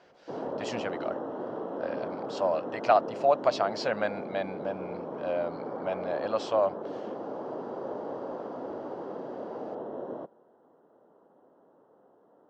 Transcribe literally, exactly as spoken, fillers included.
Det synes jeg, vi gør. Øh, så det er klart, de får et par chancer, men, men, men, øh, men øh, ellers så...